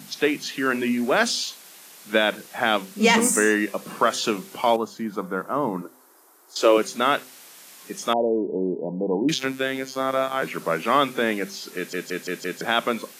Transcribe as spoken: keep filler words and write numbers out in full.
states here in the U S that have yes. some very oppressive policies of their own. So it's not it's not a, a, a Middle Eastern thing. It's not an Azerbaijan thing. It's it's it's it's, it's it happens